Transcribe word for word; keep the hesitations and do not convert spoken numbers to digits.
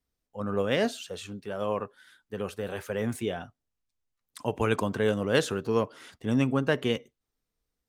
o no lo es, o sea, si es un tirador de los de referencia o por el contrario no lo es, sobre todo teniendo en cuenta que